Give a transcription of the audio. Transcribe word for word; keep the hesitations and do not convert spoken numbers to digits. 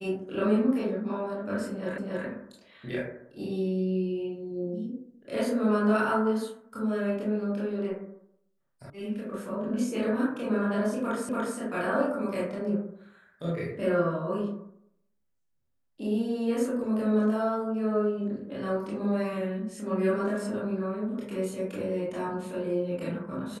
Y lo mismo que yo, más o menos, pero sin R. Y eso, me mandó audios como de veinte minutos. Yo le dije que por favor no lo hiciera más, que me mandara así por, por separado y como que entendió. Pero, uy. Y eso, como que me mandaba audio y en la última me, se me olvidó mandárselo a mi novio porque decía que estaba muy feliz de que nos conocía.